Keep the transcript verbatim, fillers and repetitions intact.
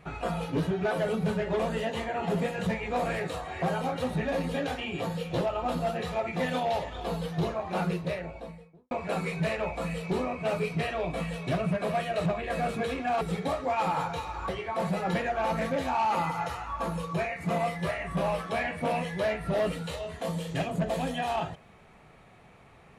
Los blancas luces de colores ya llegaron sus fieles seguidores. Para Marcos y Melanie, toda la banda del clavijero. Puro clavijero, puro clavijero, puro clavijero. Ya nos acompaña la familia Casvelina, Chihuahua. Ya llegamos a la feria de la Gemela. Huesos, huesos, huesos, huesos. Ya nos acompaña